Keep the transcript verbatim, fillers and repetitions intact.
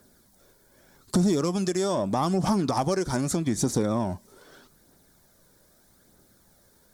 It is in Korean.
그래서 여러분들이요, 마음을 확 놔버릴 가능성도 있었어요.